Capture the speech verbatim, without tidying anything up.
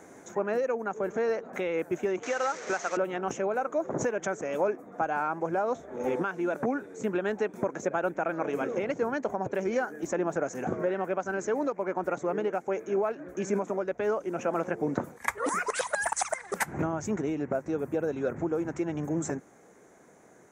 Fue Medero, una fue el Fede, que pifió de izquierda. Plaza Colonia no llegó al arco. Cero chance de gol para ambos lados. Eh, más Liverpool, simplemente porque se paró en terreno rival. En este momento jugamos tres días y salimos cero a cero. Veremos qué pasa en el segundo, porque contra Sudamérica fue igual. Hicimos un gol de pedo y nos llevamos los tres puntos. No, es increíble el partido que pierde Liverpool. Hoy no tiene ningún sentido.